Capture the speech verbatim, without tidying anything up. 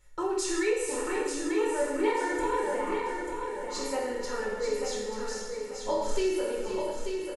Oh, Teresa, I Teresa, never thought of that. She said in a tone of greatest remorse. Oh, please let me go.